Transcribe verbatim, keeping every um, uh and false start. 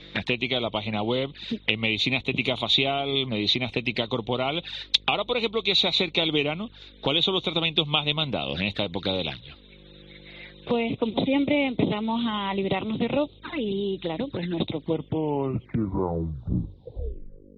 estética en la página web, en medicina estética facial, medicina estética corporal. Ahora, por ejemplo, que se acerca el verano, ¿cuáles son los tratamientos más demandados en esta época del año? Pues como siempre empezamos a librarnos de ropa y claro, pues nuestro cuerpo queda un poco